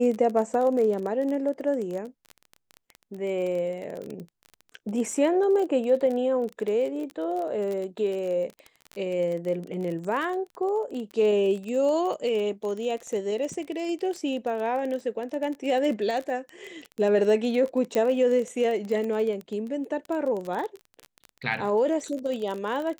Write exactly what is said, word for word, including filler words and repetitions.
te ha pasado, me llamaron el otro día de diciéndome que yo tenía un crédito eh, que eh, del- en el banco y que yo eh, podía acceder a ese crédito si pagaba no sé cuánta cantidad de plata. La verdad que yo escuchaba y yo decía, ya no hayan que inventar para robar. Claro. Ahora haciendo llamadas